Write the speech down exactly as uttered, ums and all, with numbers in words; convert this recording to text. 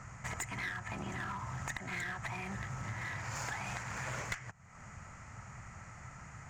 it's gonna happen, you know, it's gonna happen. But